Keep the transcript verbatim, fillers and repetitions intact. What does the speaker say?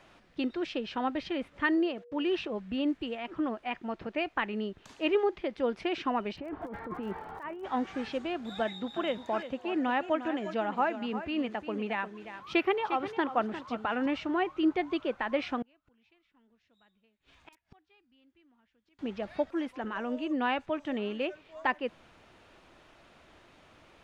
কিন্তু সেই সমাবেশের স্থান নিয়ে পুলিশ ও বিএনপি এখনও একমত হতে পারেনি। এরই মধ্যে চলছে সমাবেশের প্রস্তুতি। তারই অংশ হিসেবে বুধবার দুপুরের পর থেকে নয়াপল্টনে জড়ো হয় বিএনপি নেতাকর্মীরা। সেখানে অবস্থান কর্মসূচি পালনের সময় তিনটার দিকে তাদের সঙ্গে পুলিশের সংঘর্ষ বাধে। এক পর্যায়ে বিএনপি মহাসচিব মির্জা ফখরুল ইসলাম আলমগীর নয়াপল্টনে এলে তাকে